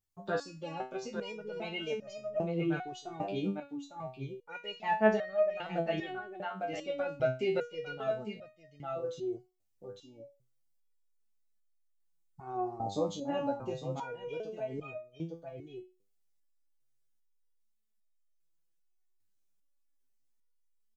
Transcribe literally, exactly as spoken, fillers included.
प्रसिद्ध है, प्रसिद्ध नहीं मतलब मेरे लिए प्रसिद्ध है। मेरे लिए पूछता हूँ कि मैं पूछता हूँ कि आप एक ऐसा जानवर का नाम बताइए ना, नाम बताइए जिसके पास बत्तीस बत्तीस दिमाग होते हैं। बत्तीस दिमाग सोचिए सोचिए। हाँ सोच रहे हैं बत्तीस दिमाग, यही तो पहली यही तो पहली